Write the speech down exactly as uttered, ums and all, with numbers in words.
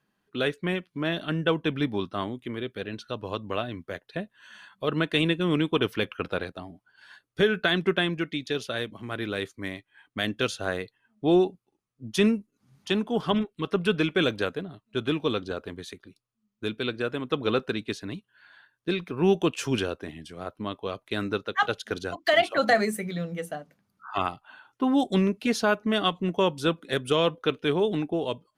Life में मैं undoubtedly बोलता हूँ कि मेरे पेरेंट्स का बहुत बड़ा इम्पैक्ट है और मैं कहीं न कहीं उन्हीं को रिफ्लेक्ट करता रहता हूँ। फिर टाइम टू टाइम जो टीचर्स आए हमारी लाइफ में, मेंटर्स आए, वो जिन जिनको हम मतलब जो दिल पे लग जाते हैं ना, जो दिल को लग जाते हैं बेसिकली, दिल पे लग जाते हैं मतलब गलत तरीके से नहीं, दिल रूह को छू जाते हैं, जो आत्मा को आपके अंदर तक आप टच कर वो जाते हैं, कनेक्ट होता है सॉफ्ट बेसिकली उनके साथ। हाँ, तो वो उनके साथ में आप उनको ऑब्ज़र्व एब्ज़ॉर्ब करते हो, उनको अब